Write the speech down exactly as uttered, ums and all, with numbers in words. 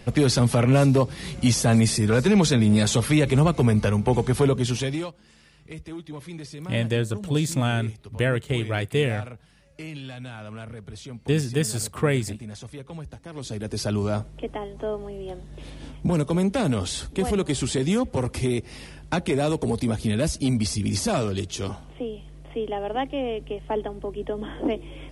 partido de San Fernando y San Isidro. La tenemos en línea, Sofía, que nos va a comentar un poco qué fue lo que sucedió este último fin de semana. And there's a police line barricade right there. This, this is crazy. Sofía, ¿cómo estás? Carlos Aira te saluda. ¿Qué tal? Todo muy bien. Bueno, comentanos, ¿qué bueno. fue lo que sucedió? Porque ha quedado, como te imaginarás, invisibilizado el hecho. Sí, sí, la verdad que, que falta un poquito más de,